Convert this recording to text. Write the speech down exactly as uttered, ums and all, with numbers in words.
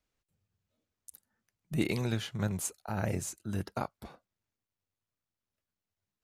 The Englishman's eyes lit up.